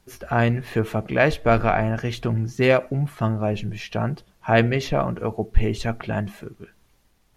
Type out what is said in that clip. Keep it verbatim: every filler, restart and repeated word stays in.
besitzt einen für vergleichbare Einrichtungen sehr umfangreichen Bestand heimischer und europäischer Kleinvögel.